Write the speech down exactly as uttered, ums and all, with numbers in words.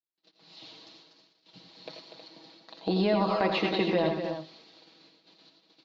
ева хочу тебя